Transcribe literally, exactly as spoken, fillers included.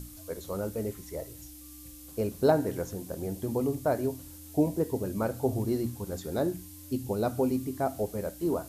personas beneficiarias. El plan de reasentamiento involuntario cumple con el marco jurídico nacional y con la política operativa